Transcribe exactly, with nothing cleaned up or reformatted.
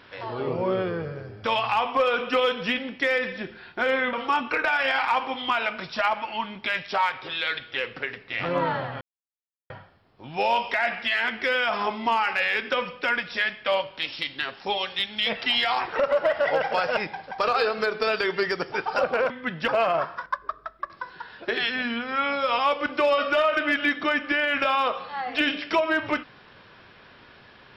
तो अब जो जिनके मकड़ा है अब मलक साहब उनके साथ लड़ते फिरते हैं। वो कहते हैं कि हमारे दफ्तर से तो किसी ने फोन नहीं किया। पर मेरे तरह डिग पी अब दो हजार भी नहीं कोई देना जिसको भी